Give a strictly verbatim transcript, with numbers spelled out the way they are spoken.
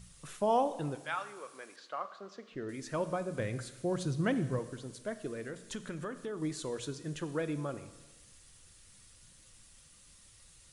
A fall in the value of many stocks and securities held by the banks forces many brokers and speculators to convert their resources into ready money.